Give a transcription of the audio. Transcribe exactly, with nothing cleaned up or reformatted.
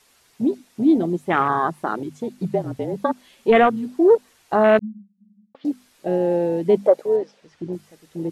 Oui, oui, non, mais c'est un c'est un métier hyper intéressant et alors du coup, heu, heu, d'être tatoueuse parce que donc ça peut tomber